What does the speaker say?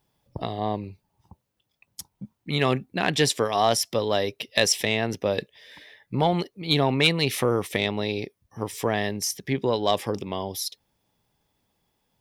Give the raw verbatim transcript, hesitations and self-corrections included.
Um, you know, not just for us, but like as fans, but mon- you know, mainly for her family, her friends, the people that love her the most.